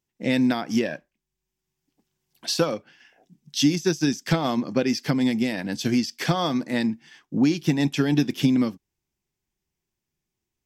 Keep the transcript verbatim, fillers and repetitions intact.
and not yet. So Jesus has come, but he's coming again. And so he's come, and we can enter into the kingdom of